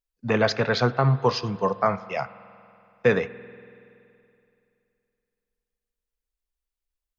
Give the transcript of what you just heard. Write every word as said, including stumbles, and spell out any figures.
de las que resaltan por su importancia. C D